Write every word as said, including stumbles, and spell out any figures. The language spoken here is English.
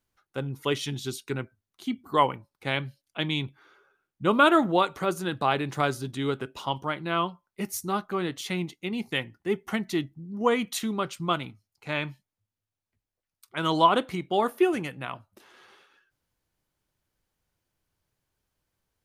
then inflation is just going to keep growing, okay? I mean, no matter what President Biden tries to do at the pump right now, it's not going to change anything. They printed way too much money, okay? And a lot of people are feeling it now.